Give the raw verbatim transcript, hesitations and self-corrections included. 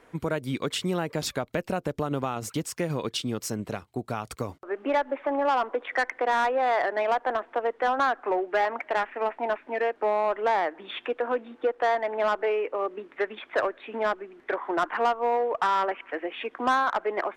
Poradí oční lékařka Petra Teplanová z dětského očního centra Kukátko. Vybírat by se měla lampička, která je nejlépe nastavitelná kloubem, která se vlastně nasměruje podle výšky toho dítěte. Neměla by být ve výšce očí, měla by být trochu nad hlavou a lehce ze šikma, aby neos